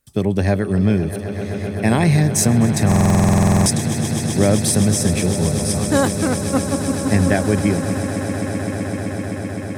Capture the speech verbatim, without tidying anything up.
hospital to have it removed, and I had someone tell me to rub some essential oils on it, and that would heal me.